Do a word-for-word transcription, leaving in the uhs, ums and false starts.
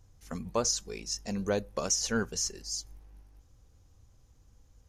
from Busways and Redbus services.